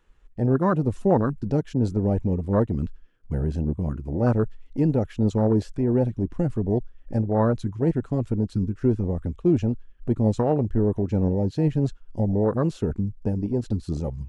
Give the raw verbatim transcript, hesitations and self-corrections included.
In regard to the former, deduction is the right mode of argument, whereas in regard to the latter, induction is always theoretically preferable and warrants a greater confidence in the truth of our conclusion, because all empirical generalizations are more uncertain than the instances of them.